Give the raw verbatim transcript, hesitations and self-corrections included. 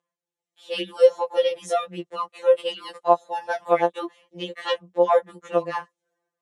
খেলুৱৈসকলে নিজৰ বিপক্ষৰ খেলুৱৈক অসন্মান কৰাটো দেখাত বৰ দুখ লগা